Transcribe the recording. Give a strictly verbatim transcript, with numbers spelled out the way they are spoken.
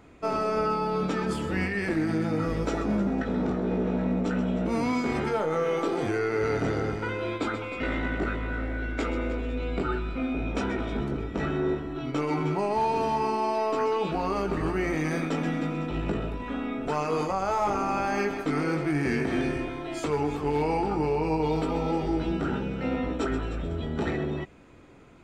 So cold.